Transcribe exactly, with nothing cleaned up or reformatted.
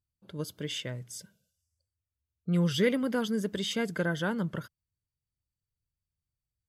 воспрещается. Неужели мы должны запрещать горожанам проходить